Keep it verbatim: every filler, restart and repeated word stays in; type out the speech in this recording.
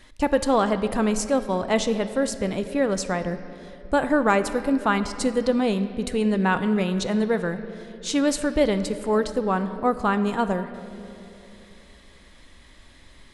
Capitola had become a skillful as she had first been a fearless rider, but her rides were confined to the domain between the mountain range and the river. She was forbidden to ford the one or climb the other.